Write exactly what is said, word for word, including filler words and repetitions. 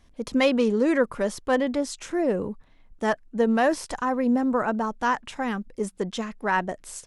It may be ludicrous, but it is true, that the most I remember about that tramp is the jackrabbits.